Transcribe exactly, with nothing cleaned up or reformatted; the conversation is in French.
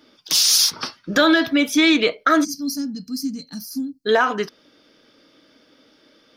Dans notre métier, il est indispensable de posséder à fond l'art des